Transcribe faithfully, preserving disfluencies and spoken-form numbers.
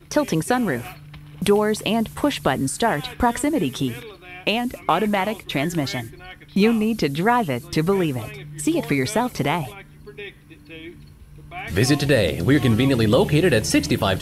tilting sunroof, doors and push-button start proximity key, and automatic transmission. You need to drive it to believe it. See it for yourself today. Visit today. We're conveniently located at sixty-five